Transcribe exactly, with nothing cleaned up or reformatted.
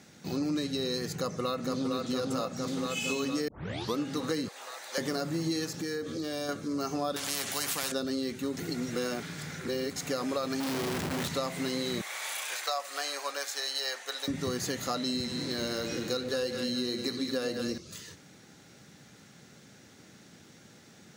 उन्होंने ये इसका प्लाट का प्लाट किया था का प्लाट तो ये बन तो गई, लेकिन अभी ये इसके हमारे लिए कोई फ़ायदा नहीं है, क्योंकि इसके अमला नहीं है, स्टाफ नहीं है। स्टाफ नहीं होने से ये बिल्डिंग तो ऐसे खाली गल जाएगी, ये गिर भी जाएगी।